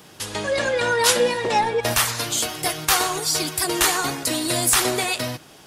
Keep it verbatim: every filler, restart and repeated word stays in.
쉽다고 싫다며 뒤에서 내